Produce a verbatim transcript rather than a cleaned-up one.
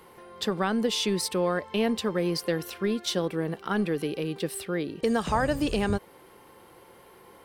to run the shoe store, and to raise their three children under the age of three. In the heart of the Amazon